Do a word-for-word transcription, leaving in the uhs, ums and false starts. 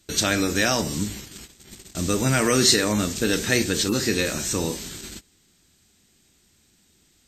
the title of the album. And, but when I wrote it on a bit of paper to look at it, I thought,